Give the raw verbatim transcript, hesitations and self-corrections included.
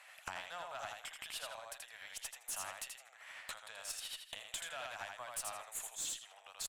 Eine oder ein Glücklicher heute der richtigen Zeit hin, könnte er sich entweder eine Einmalzahlung von siebenhundert